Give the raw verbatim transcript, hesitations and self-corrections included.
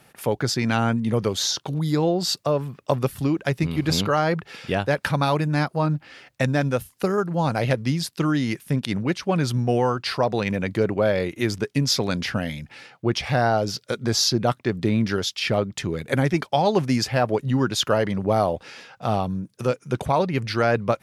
focusing on, you know, those squeals of, of the flute, I think mm-hmm. you described, yeah. that come out in that one. And then the third one, I had these three thinking, which one is more troubling in a good way, is the Insulin Train, which has this seductive, dangerous chug to it. And I think all of these have what you were describing well, um, the, the quality of dread, but